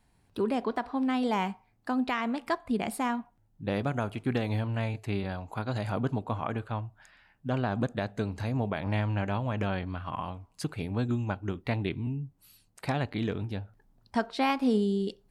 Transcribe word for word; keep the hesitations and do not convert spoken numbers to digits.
Chủ đề của tập hôm nay là con trai make up thì đã sao? Để bắt đầu cho chủ đề ngày hôm nay thì Khoa có thể hỏi Bích một câu hỏi được không? Đó là Bích đã từng thấy một bạn nam nào đó ngoài đời mà họ xuất hiện với gương mặt được trang điểm khá là kỹ lưỡng chưa? Thật ra thì